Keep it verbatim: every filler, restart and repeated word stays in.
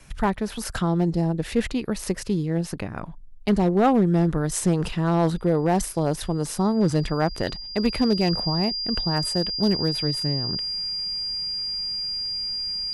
Practice was common down to fifty or sixty years ago, and I well remember seeing cows grow restless when the song was interrupted and become again quiet and placid when it was resumed.